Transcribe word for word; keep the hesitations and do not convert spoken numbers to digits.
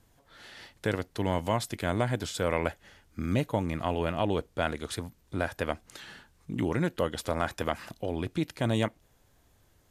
Tervetuloa vastikään lähetysseuralle Mekongin alueen aluepäälliköksi lähtevä, juuri nyt oikeastaan lähtevä Olli Pitkänen. Ja